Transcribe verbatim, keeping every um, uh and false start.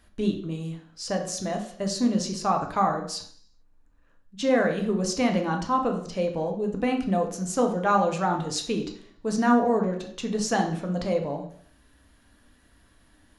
"Beat me," said Smith as soon as he saw the cards. Jerry, who was standing on top of the table with the bank notes and silver dollars round his feet, was now ordered to descend from the table.